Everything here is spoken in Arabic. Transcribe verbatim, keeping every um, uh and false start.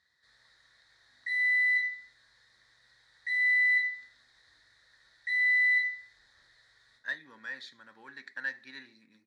أيوه ماشي، ما أنا باقول لِك أنا الجيل ال